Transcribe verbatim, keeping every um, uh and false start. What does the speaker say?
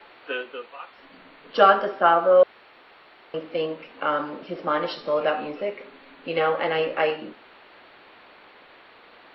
The, the box? John DeSalvo, I think um, his mind is just all about music, you know, and I, I